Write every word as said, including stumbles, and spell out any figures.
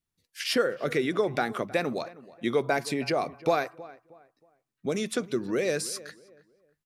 Sure. Okay, you go bankrupt. Then what? You go back to your job. But when you took the risk,